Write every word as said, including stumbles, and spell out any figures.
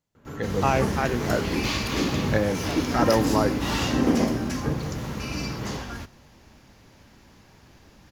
And the, I I do. I do. And I don't like